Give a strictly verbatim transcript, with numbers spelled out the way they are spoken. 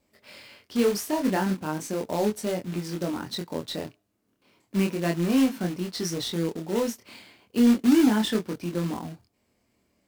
ki je vsak dan pasel ovce blizu domače koče. Nekega dne je fantič zašel v gozd in ni našel poti domov.